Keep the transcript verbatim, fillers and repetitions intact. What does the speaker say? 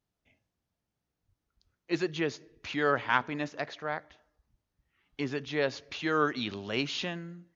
Is it just pure happiness extract? Is it just pure elation?